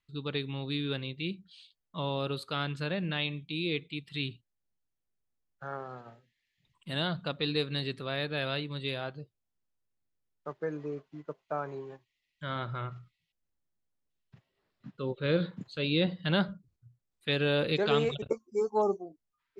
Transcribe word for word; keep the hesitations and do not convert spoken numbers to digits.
उसके ऊपर एक मूवी भी बनी थी, और उसका आंसर है नाइनटी एट्टी थ्री। हाँ, है ना, कपिल देव ने जितवाया था भाई, मुझे याद है। कपिल देव की कप्तानी में। हाँ हाँ। तो फिर सही है है ना। फिर एक चलो काम एक, कर। एक, एक और पूछ